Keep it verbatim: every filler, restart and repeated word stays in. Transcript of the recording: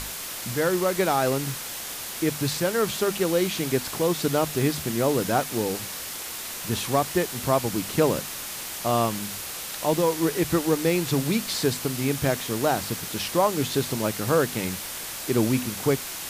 Very rugged island. If the center of circulation gets close enough to Hispaniola, that will disrupt it and probably kill it. Um, although if it remains a weak system, the impacts are less. If it's a stronger system like a hurricane, it'll weaken quick